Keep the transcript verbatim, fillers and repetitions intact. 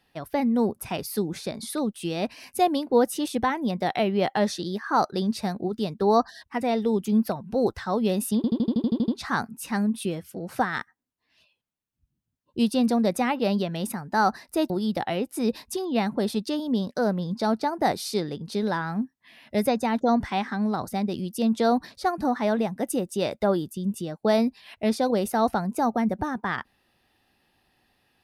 有愤怒才速审速决。在民国七十八年的二月二十一号凌晨五点多，他在陆军总部桃园刑场枪决伏法。于建中的家人也没想到，在服役的儿子竟然会是这一名恶名昭彰的适龄之狼。而在家中排行老三的于建中，上头还有两个姐姐都已经结婚，而身为消防教官的爸爸